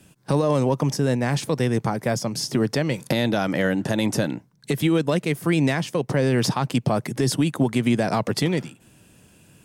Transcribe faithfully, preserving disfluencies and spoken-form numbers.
Hello and welcome to the Nashville Daily Podcast. I'm Stuart Deming. And I'm Aaron Pennington. If you would like a free Nashville Predators hockey puck, this week we'll give you that opportunity.